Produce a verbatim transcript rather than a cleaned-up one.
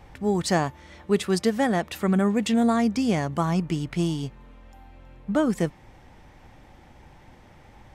water, which was developed from an original idea by B P. Both of